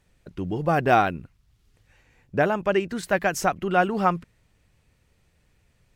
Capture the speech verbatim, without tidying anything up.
tubuh badan. Dalam pada itu, setakat Sabtu lalu, hampir